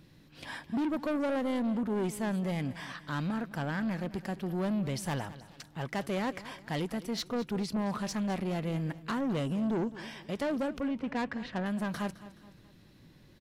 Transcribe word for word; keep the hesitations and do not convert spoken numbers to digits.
Bilboko udalaren buru izan den hamarkadan errepikatu duen bezala. Alkateak kalitatezko turismo jasangarriaren alde egin du eta udal politikak zalantzan jartzen